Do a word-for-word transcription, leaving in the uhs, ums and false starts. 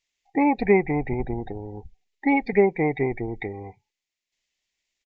Do do do do do do do do do do do do.